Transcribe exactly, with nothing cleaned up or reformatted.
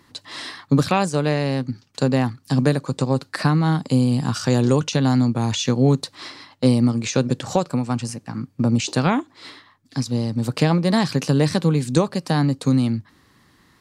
ובכלל זה עולה, אתה יודע, הרבה לכותרות כמה אה, החיילות שלנו בשירות אה, מרגישות בטוחות, כמובן שזה גם במשטרה, אז מבקר המדינה החליט ללכת ולבדוק את הנתונים.